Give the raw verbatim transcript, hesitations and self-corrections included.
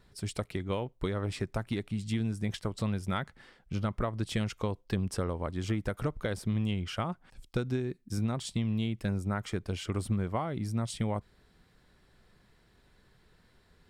coś takiego, pojawia się taki jakiś dziwny, zniekształcony znak, że naprawdę ciężko tym celować. Jeżeli ta kropka jest mniejsza, wtedy znacznie mniej ten znak się też rozmywa i znacznie łatwiej